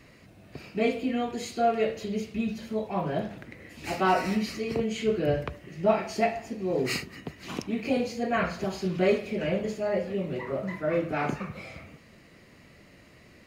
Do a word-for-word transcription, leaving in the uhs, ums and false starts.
Making all the story up to this beautiful honour about you stealing sugar is not acceptable. You came to the Mouse to have some bacon. I understand it's yummy, but very bad.